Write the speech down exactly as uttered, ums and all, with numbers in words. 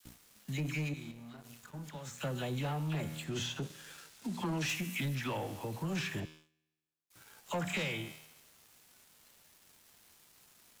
L'Incheiman, composta da Ian Matthews, tu conosci il gioco, conosci? Ok.